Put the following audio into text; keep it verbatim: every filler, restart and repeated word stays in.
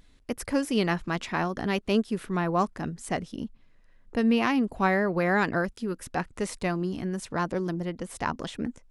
"It's cozy enough, my child, and I thank you for my welcome," said he. "But may I inquire where on earth you expect to stow me in this rather limited establishment?"